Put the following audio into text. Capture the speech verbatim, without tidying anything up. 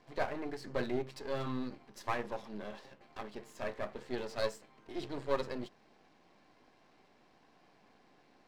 wieder einiges überlegt. Ähm, zwei Wochen äh, habe ich jetzt Zeit gehabt dafür. Das heißt, ich bin froh, dass endlich